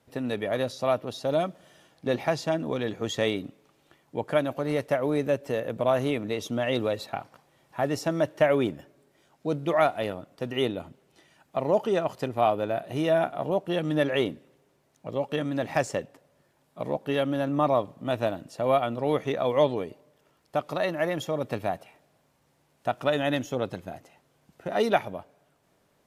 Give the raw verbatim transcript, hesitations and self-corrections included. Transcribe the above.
النبي عليه الصلاة والسلام للحسن وللحسين، وكان يقول هي تعويذة إبراهيم لإسماعيل وإسحاق، هذه سمت تعويذة. والدعاء أيضا تدعي لهم. الرقية أختي الفاضلة هي الرقية من العين، الرقية من الحسد، الرقية من المرض مثلا سواء روحي أو عضوي، تقرأين عليهم سورة الفاتحة، تقرأين عليهم سورة الفاتحة في أي لحظة